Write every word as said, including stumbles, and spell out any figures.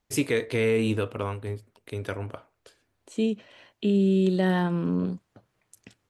Sí, que, que he ido, perdón, que, que interrumpa. Sí, y la, mm,